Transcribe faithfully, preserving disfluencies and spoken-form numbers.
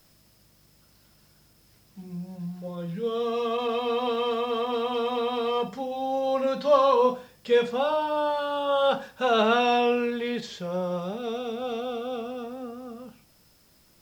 κεφάλισσα